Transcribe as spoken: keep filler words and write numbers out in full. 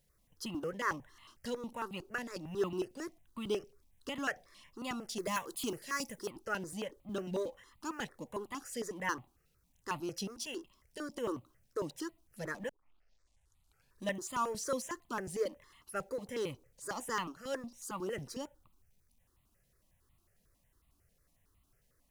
chỉnh đốn Đảng thông qua việc ban hành nhiều nghị quyết, quy định, kết luận nhằm chỉ đạo triển khai thực hiện toàn diện, đồng bộ các mặt của công tác xây dựng Đảng, cả về chính trị, tư tưởng, tổ chức và đạo đức. Lần sau sâu sắc, toàn diện và cụ thể, rõ ràng hơn so với lần trước.